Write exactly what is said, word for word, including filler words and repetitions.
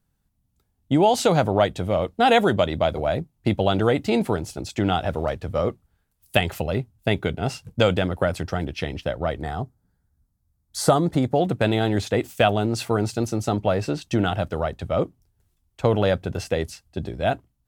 You also have a right to vote. Not everybody, by the way. People under eighteen, for instance, do not have a right to vote. Thankfully, thank goodness, though Democrats are trying to change that right now. Some people, depending on your state, felons, for instance, in some places, do not have the right to vote. Totally up to the states to do that.